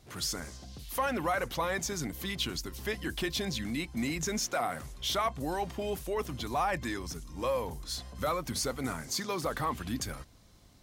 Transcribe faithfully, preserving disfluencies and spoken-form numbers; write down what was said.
percent. Find the right appliances and features that fit your kitchen's unique needs and style. Shop Whirlpool fourth of July deals at Lowe's. Valid through seven nine. See Lowe's dot com for details.